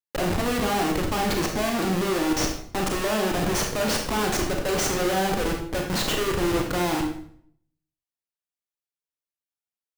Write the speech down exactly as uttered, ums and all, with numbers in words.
and hurried on to find his home in ruins, and to learn at his first glance at the face of reality that his children were gone.